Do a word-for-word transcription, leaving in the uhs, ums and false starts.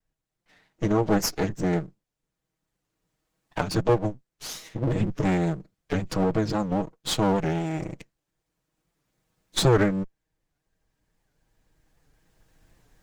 Y no, pues, este, hace poco, este, estuve pensando sobre, sobre